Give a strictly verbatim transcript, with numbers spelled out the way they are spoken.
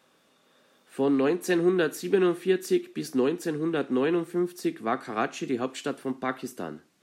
Von neunzehnhundertsiebenundvierzig bis neunzehnhundertneunundfünfzig war Karatschi die Hauptstadt von Pakistan.